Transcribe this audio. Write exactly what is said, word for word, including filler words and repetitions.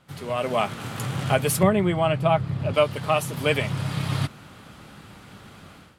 To Ottawa. Uh, this morning we want to talk about the cost of living.